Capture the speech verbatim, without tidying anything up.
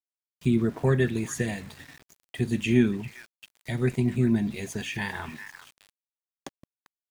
He reportedly said, "To the Jew, everything human is a sham".